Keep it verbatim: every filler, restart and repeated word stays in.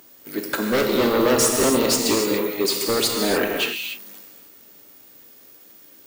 with comedian Les Dennis during his first marriage.